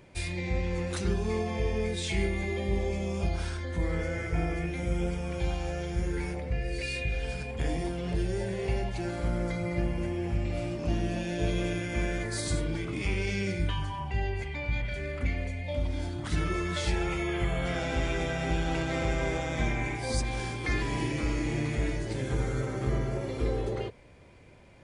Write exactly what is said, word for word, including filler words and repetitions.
Close your brown eyes and lay down next to me. Close your eyes, lay down.